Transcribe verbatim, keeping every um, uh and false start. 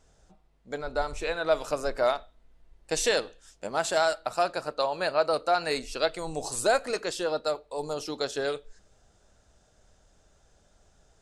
בן אדם שאין עליו חזקה, כשר. ומה שאחר כך אתה אומר, הדר תנאי, שרק אם הוא מוחזק לכשר אתה אומר שהוא כשר,